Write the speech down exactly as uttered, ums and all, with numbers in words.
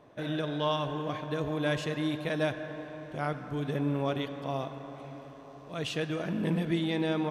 إلا الله وحده لا شريك له تعبداً ورقاً، وأشهد أن نبينا